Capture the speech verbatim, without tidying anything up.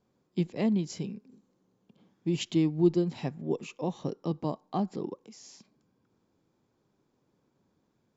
if anything, which they wouldn't have watched or heard about otherwise.